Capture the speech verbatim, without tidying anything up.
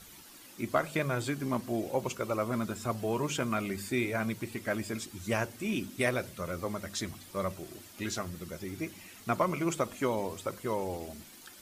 Υπάρχει ένα ζήτημα που, όπως καταλαβαίνετε, θα μπορούσε να λυθεί αν υπήρχε καλή θέληση. Γιατί, και έλατε τώρα εδώ μεταξύ μας, τώρα που κλείσαμε με τον καθηγητή, να πάμε λίγο στα πιο, στα πιο